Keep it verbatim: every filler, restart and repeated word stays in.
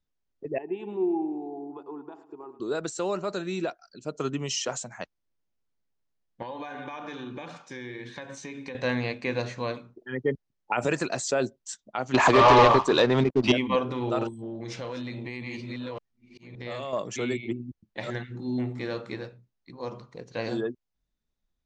القديم و- والبخت برضه. لا بس هو الفتره دي، لا الفتره دي مش احسن حاجه. ما هو بعد بعد البخت خد سكة تانية كده شوية. يعني كان عفاريت الاسفلت، عارف الحاجات اللي هي كانت اه، الانمي دي كانت في جامده. برضو طرش. مش هقول لك بيبي دي اللي هو اللي هي اه مش هقول لك بيه. في احنا نجوم كده وكده، دي برضو كانت رايقة.